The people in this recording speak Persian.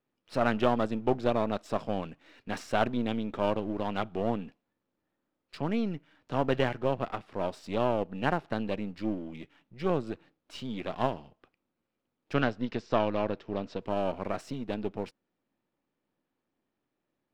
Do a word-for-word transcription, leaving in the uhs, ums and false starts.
سرانجام از این بگذراند سخن، نه سر بینم این کار او را نه بن. چون این تا به درگاه افراسیاب، نرفتن در این جوی جز تیر آب. چون از نیک سالار توران سپاه، رسیدند و پرس